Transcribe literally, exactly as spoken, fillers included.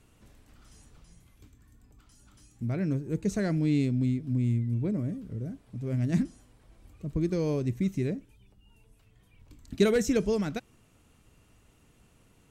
Vale, no, no es que se haga muy, muy, muy, muy bueno, ¿eh? La verdad, no te voy a engañar. Está un poquito difícil, ¿eh? Quiero ver si lo puedo matar.